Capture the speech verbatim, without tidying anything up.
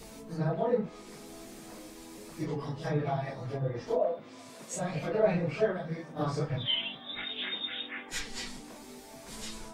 that morning, people complained about it on January fourth, saying if I go ahead and clear it, I'm also finished.